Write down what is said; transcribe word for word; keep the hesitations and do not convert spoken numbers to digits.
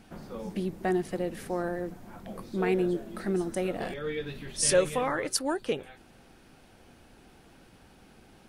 be benefited for mining criminal data. So far, it's working.